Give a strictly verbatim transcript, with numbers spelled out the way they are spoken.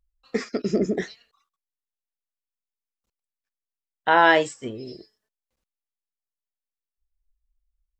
Ay, sí.